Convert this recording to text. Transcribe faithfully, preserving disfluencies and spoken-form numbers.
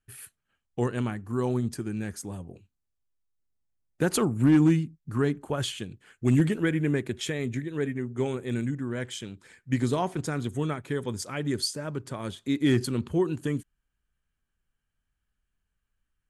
or am I growing to the next level? That's a really great question. When you're getting ready to make a change, you're getting ready to go in a new direction, because oftentimes if we're not careful, this idea of sabotage, it's an important thing